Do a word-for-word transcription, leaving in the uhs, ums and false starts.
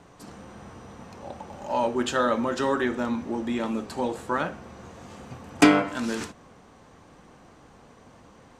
uh, which are a majority of them will be on the twelfth fret, and the